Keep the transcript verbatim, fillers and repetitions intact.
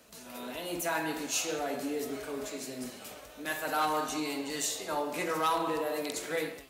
Uh, anytime you can share ideas with coaches and methodology and just, you know, get around it, I think it's great.